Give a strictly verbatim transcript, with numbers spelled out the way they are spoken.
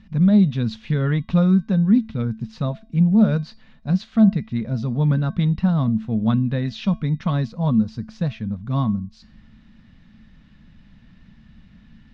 The Major's fury clothed and reclothed itself in words as frantically as a woman up in town for one day's shopping tries on a succession of garments.